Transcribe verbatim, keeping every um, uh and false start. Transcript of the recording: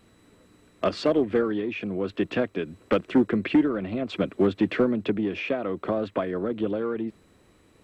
A subtle variation was detected, but through computer enhancement was determined to be a shadow caused by irregularities